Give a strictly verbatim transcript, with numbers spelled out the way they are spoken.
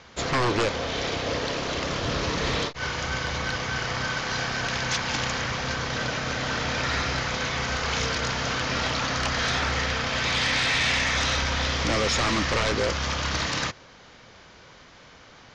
Okay. Another salmon fry there.